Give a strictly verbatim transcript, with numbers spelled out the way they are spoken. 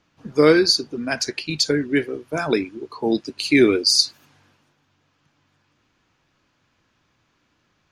Those of the Mataquito River valley were called the Cures.